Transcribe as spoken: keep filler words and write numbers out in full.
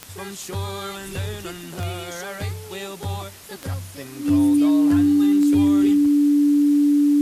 From shore and down on her, a right whale bore the captain called all hands.